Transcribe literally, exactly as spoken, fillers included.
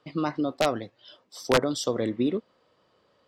más notables fueron sobre el virus